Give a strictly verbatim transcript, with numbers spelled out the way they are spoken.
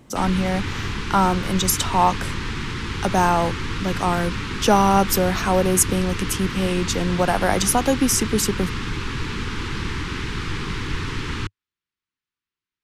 on here um, and just talk about like our jobs or how it is being like a T page and whatever. I just thought that would be super super